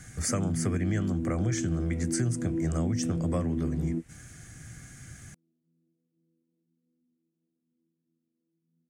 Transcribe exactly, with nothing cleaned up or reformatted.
в самом современном промышленном, медицинском и научном оборудовании.